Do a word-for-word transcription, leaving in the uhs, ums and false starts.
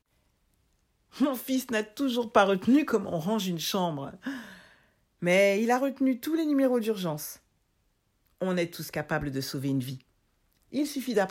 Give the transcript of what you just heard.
Mon fils n'a toujours pas retenu comment on range une chambre. Mais il a retenu tous les numéros d'urgence. On est tous capables de sauver une vie. Il suffit d'apprendre.